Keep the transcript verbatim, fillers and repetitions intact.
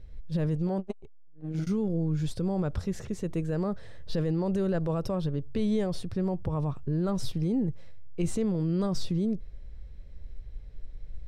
J'avais demandé, le jour où justement on m'a prescrit cet examen, j'avais demandé au laboratoire, j'avais payé un supplément pour avoir l'insuline, et c'est mon insuline